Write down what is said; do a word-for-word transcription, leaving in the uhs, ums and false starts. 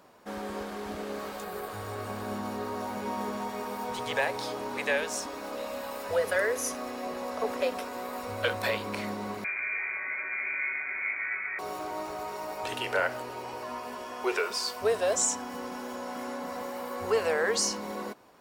Piggyback, withers. Withers, opaque. Opaque. Piggyback, withers. Withers. Withers.